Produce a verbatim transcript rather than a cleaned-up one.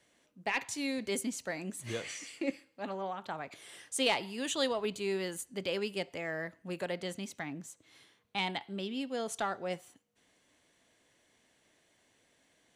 Back to Disney Springs. Yes. Went a little off topic. So yeah, usually what we do is the day we get there, we go to Disney Springs, and maybe we'll start with